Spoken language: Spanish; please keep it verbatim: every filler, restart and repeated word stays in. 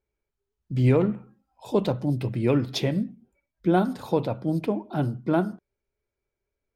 Biol, J. Biol Chem, Plant J. and Plant